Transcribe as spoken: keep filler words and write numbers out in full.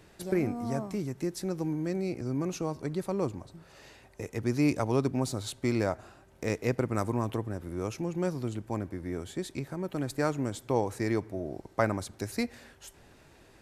πριν. Yeah. Γιατί, γιατί έτσι είναι δομημένος ο εγκέφαλός μας. Ε, επειδή από τότε που ήμασταν στα σπήλαια ε, έπρεπε να βρούμε έναν τρόπο να επιβιώσουμε, ως μέθοδος λοιπόν επιβίωσης είχαμε το να εστιάζουμε στο θηρίο που πάει να μας επιτεθεί,